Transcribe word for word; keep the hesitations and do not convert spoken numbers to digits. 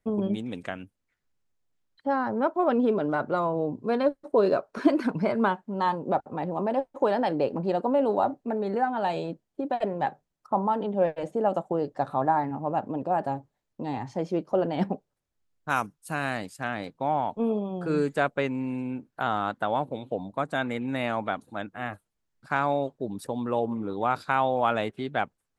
อืคุณมิ้นท์มเหมือนกันใช่เมื่อพอบางทีเหมือนแบบเราไม่ได้คุยกับเพื่อนต่างเพศมานานแบบหมายถึงว่าไม่ได้คุยตั้งแต่เด็กบางทีเราก็ไม่รู้ว่ามันมีเรื่องอะไรที่เป็นแบบ common interest ที่เราจะคุยกับเขาได้เนาะเพราะแบบมันก็อาจจะไงอะใช้ชีวิตคนละแนวครับใช่ใช่ก็อืคือจะมเป็นอ่าแต่ว่าผมผมก็จะเน้นแนวแบบเหมือนอ่ะเข้ากลุ่มชมรมหรือว่าเข้าอะไรที่แบบ